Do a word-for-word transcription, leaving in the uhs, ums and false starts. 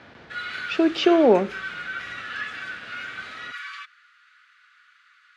Шучу.